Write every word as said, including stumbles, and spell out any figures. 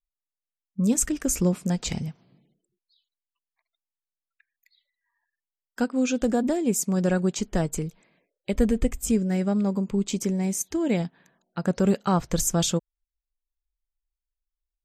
Несколько слов в начале. Как вы уже догадались, мой дорогой читатель, это детективная и во многом поучительная история, о которой автор с вашего